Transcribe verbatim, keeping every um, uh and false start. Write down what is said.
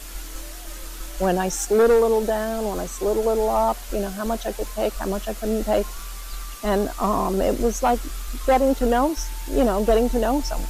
When I slid a little down, when I slid a little up, you know, how much I could take, how much I couldn't take. And um, it was like getting to know, you know, getting to know someone.